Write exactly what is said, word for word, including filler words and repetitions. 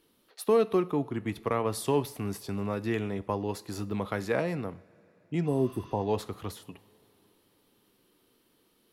Стоит только укрепить право собственности на надельные полоски за домохозяином, и на этих полосках растут